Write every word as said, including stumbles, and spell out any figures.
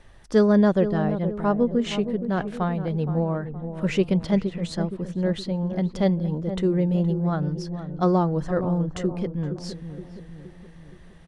Still another died, and probably she could not find any more, for she contented herself with nursing and tending the two remaining ones, along with her own two kittens.